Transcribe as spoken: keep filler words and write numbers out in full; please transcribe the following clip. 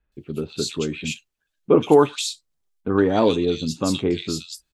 for this situation. But of course, the reality is in some cases,